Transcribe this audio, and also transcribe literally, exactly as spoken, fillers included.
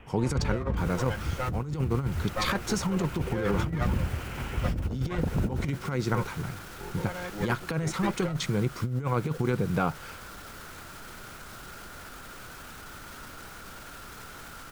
거기서 자료를 받아서 어느 정도는 그 차트 성적도 고려를 합니다. 이게 머큐리 프라이즈랑 달라요. 그러니까 약간의 상업적인 측면이 분명하게 고려된다.